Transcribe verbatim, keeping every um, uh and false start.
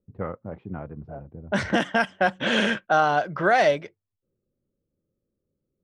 Actually, no, I didn't say that, did I? uh, Greg,